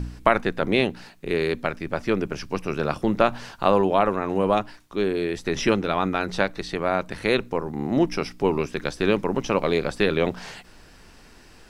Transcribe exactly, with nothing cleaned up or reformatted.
parte también eh, participación de presupuestos de la Junta, ha dado lugar a una nueva eh, extensión de la banda ancha que se va a tejer por muchos pueblos de Castilla y León, por muchas localidades de Castilla y León.